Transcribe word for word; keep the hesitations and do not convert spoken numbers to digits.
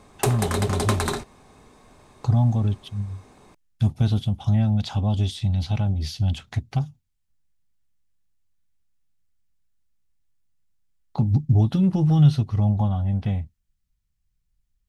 편이 아니라서 그런 거를 좀 옆에서 좀 방향을 잡아줄 수 있는 사람이 있으면 좋겠다? 그 모- 모든 부분에서 그런 건 아닌데